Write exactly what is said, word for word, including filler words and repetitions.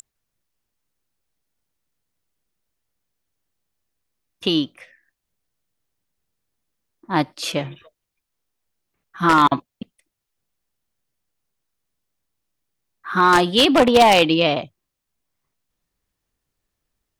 ठीक। अच्छा। हाँ। हाँ, ये बढ़िया आइडिया है।